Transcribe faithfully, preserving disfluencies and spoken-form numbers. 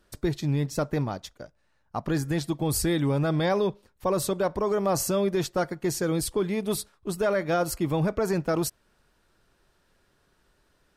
pertinentes à temática. A presidente do Conselho, Ana Mello, fala sobre a programação e destaca que serão escolhidos os delegados que vão representar os